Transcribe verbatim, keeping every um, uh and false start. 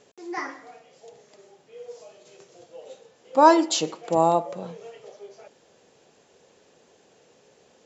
пальчик папа